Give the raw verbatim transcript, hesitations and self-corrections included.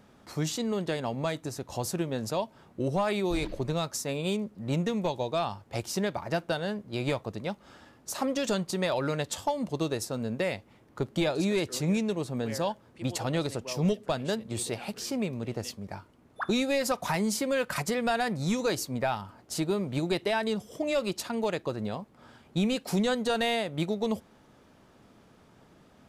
불신론자인 엄마의 뜻을 거스르면서 오하이오의 고등학생인 린든버거가 백신을 맞았다는 얘기였거든요. 삼 주 전쯤에 언론에 처음 보도됐었는데 급기야 의회 증인으로 서면서 미 전역에서 주목받는 뉴스의 핵심 인물이 됐습니다. 의회에서 관심을 가질 만한 이유가 있습니다. 지금 미국의 때 아닌 홍역이 창궐했거든요. 이미 구 년 전에 미국은